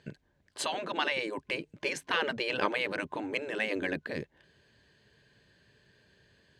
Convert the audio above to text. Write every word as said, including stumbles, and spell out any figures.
சோங்கு மலையையொட்டி தீஸ்தா நதியில் அமையவிருக்கும் மின் நிலையங்களுக்கு